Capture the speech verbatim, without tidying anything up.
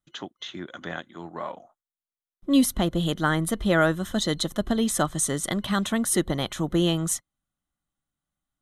talk to you about your role. Newspaper headlines appear over footage of the police officers encountering supernatural beings.